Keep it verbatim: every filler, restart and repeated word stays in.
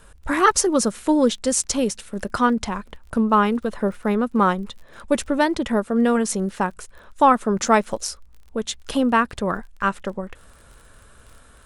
Perhaps it was a foolish distaste for the contact, combined with her frame of mind, which prevented her from noticing facts far from trifles, which came back to her afterward.